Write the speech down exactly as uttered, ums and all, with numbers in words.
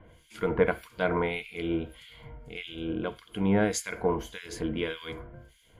Frontera por darme el, el, la oportunidad de estar con ustedes el día de hoy.